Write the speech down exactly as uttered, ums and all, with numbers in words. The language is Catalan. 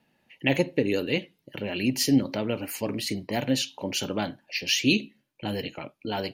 En aquest període es realitzen notables reformes internes conservant, això sí, la decoració.